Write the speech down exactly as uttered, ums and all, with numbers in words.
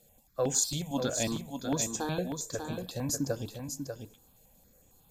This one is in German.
Auf sie wurde ein Großteil der Kompetenzen der Regierung